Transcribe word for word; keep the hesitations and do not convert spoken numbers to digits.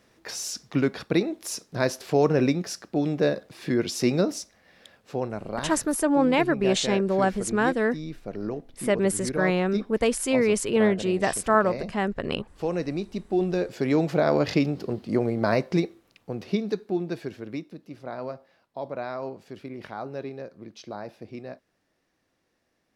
Glück bringt's heisst vorne links gebunden für Singles. Rasmussen will never be ashamed to love his mother, said Missus Graham with a serious energy that startled the company. Vorne in der Mitte gebunden für Jungfrauen, Kinder und junge Mädchen und hinten gebunden für verwitwete Frauen, aber auch für viele Kellnerinnen, weil die Schleife hinten